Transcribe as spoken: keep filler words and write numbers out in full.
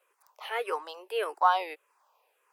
它有明定有关于